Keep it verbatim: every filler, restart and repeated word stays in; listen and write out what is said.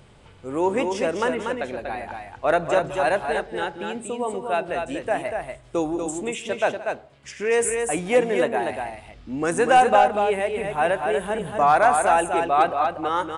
रोहित शर्मा ने शतक लगाया और अब जब भारत ने अपना तीन सौवां मुकाबला जीता है तो उसमें शतक श्रेयस अय्यर ने लगाया है। मजेदार बात यह है कि भारत ने हर बारह साल के बाद अपना